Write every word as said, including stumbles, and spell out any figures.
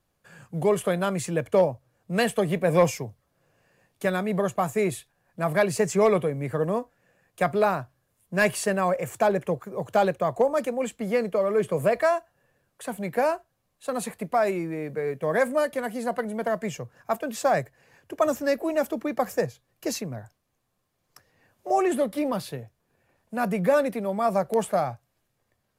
γκολ στο ενάμιση λεπτό μέσα στο γήπεδό σου και να μην προσπαθείς να βγάλεις έτσι όλο το ημίχρονο και απλά να έχεις ένα επτά λεπτό, οκτώ λεπτό ακόμα και μόλις πηγαίνει το ρολόι στο δέκα, ξαφνικά σαν να σε χτυπάει το ρεύμα και να αρχίσεις να παίρνεις μέτρα πίσω. Αυτό είναι της ΑΕΚ. Του Παναθηναϊκού είναι αυτό που είπα χθες και σήμερα. Μόλις δοκίμασε να την κάνει την ομάδα, Κώστα,